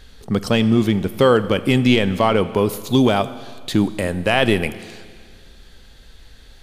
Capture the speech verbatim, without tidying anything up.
McLean moving to third, but India and Votto both flew out to end that inning.